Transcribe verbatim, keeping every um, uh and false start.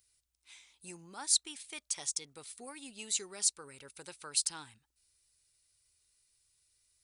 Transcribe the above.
You must be fit tested before you use your respirator for the first time.